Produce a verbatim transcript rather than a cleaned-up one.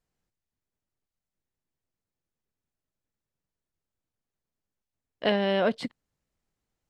Ee, açık